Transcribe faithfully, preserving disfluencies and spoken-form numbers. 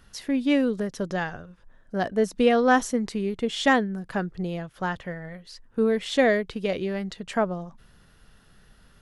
It's for you, little dove. Let this be a lesson to you to shun the company of flatterers, who are sure to get you into trouble.